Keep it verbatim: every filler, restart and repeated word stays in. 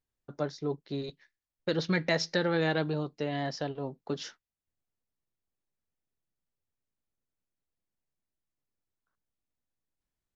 अपर श्लोक की। फिर उसमें टेस्टर वगैरह भी होते हैं, ऐसा लोग कुछ।